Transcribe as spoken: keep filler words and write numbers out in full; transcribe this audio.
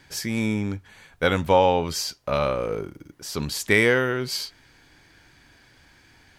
scene that involves uh, some stairs.